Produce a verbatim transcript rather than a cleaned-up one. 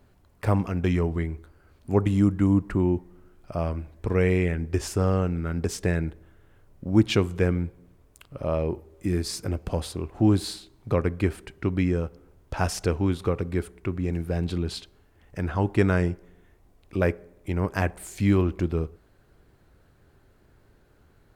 come under your wing? What do you do to um, pray and discern and understand which of them uh, is an apostle? Who has got a gift to be a pastor? Who has got a gift to be an evangelist? And how can I, like, you know, add fuel to the